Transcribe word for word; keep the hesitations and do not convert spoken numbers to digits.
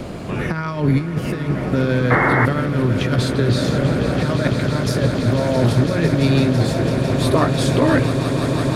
how you think the environmental justice, how that concept evolves, what it means, start, start